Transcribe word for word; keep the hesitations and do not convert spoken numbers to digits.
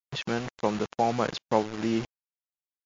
arrangement from the former is probably